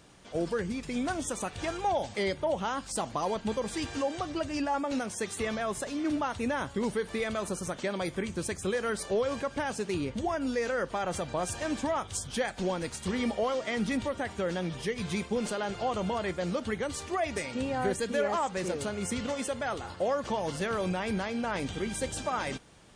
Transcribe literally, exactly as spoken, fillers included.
Overheating ng sasakyan mo. Eto ha, sa bawat motorsiklo, maglagay lamang ng sixty milliliters sa inyong makina. two hundred fifty milliliters sa sasakyan na may three to six liters oil capacity. one liter para sa bus and trucks. Jet one Extreme Oil Engine Protector ng J G Punsalan Automotive and Lubricants Trading. Visit their office at San Isidro, Isabela or call zero nine nine nine, three six five